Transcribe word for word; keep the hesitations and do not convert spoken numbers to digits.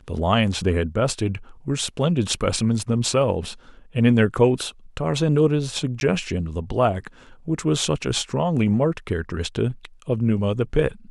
The lions they had bested were splendid specimens themselves, and in their coats Tarzan noted a suggestion of the black which was such a strongly marked characteristic of Numa the Pit.